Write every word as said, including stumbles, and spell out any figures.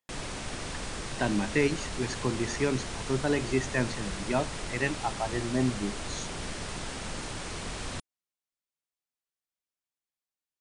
Tanmateix, les condicions a tota l'existència del lloc eren aparentment dures.